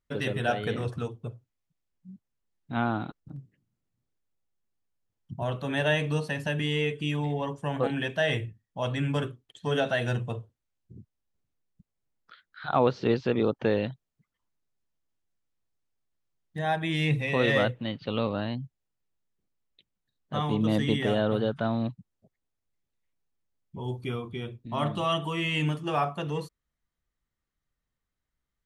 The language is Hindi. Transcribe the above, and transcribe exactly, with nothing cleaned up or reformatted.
तो थे फिर चलता ही आपके है। दोस्त लोग तो। हाँ। और तो मेरा एक दोस्त ऐसा भी है कि वो वर्क फ्रॉम और- होम लेता है और दिन भर सो जाता है घर पर। हाँ, उससे वैसे भी होते हैं। क्या भी है। कोई बात नहीं, चलो भाई। हाँ वो अभी तो मैं भी सही है तैयार हो आपका। जाता हूँ। Okay okay. और तो हम्म। और कोई मतलब आपका दोस्त